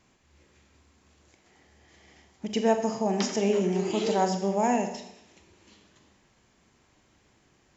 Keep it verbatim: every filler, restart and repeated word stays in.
у тебя плохое настроение хоть раз бывает